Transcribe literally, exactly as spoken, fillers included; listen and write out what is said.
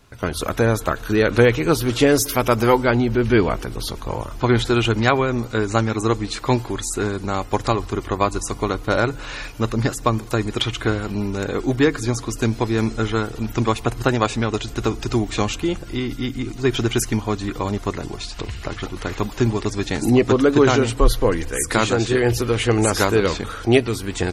Na końcu. A teraz tak, do jakiego zwycięstwa ta droga niby była tego Sokoła? Powiem szczerze, że miałem zamiar zrobić konkurs na portalu, który prowadzę w sokole kropka p l, natomiast pan tutaj mnie troszeczkę ubiegł, w związku z tym powiem, że to pytanie właśnie miało dotyczyć tytułu, tytułu książki i, i, i tutaj przede wszystkim chodzi o niepodległość. To, także tutaj to, tym było to zwycięstwo. Niepodległość pytanie... Rzeczpospolitej, tysiąc dziewięćset osiemnasty rok. Nie do zwycięstwa.